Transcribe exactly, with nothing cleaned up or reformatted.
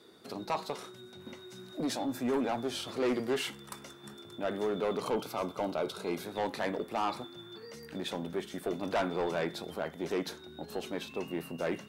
tachtig. Nissan Viola bus, geleden bus. Nou, die worden door de grote fabrikant uitgegeven, wel een kleine oplage. En dit is dan de bus die volgens naar Duinrel rijdt, of eigenlijk die reed, want volgens mij is het ook weer voorbij.